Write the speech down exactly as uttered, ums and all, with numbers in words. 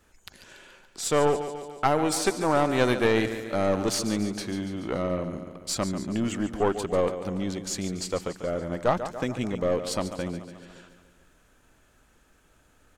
So I was sitting around the other day uh, listening to um, some news reports about the music scene and stuff like that, and I got to thinking about something